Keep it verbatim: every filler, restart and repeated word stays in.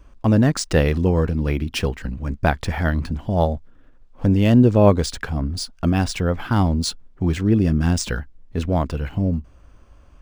On the next day, Lord and Lady Chiltern went back to Harrington Hall. When the end of August comes, a master of hounds, who is really a master, is wanted at home.